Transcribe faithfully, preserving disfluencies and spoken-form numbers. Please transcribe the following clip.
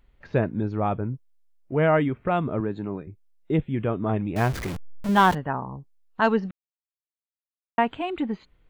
sent Miz Robin. Where are you from originally, if you don't mind me asking? Not at all. I was... I came to the...